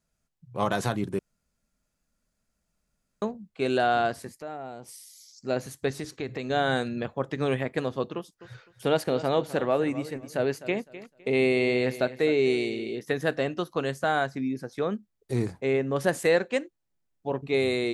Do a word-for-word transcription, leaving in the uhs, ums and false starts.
Ahora salir de... que las estas las especies que tengan mejor tecnología que nosotros son las que nos han observado y dicen, ¿sabes qué? Eh, estate, esténse atentos con esta civilización, Eh, eh, no se acerquen porque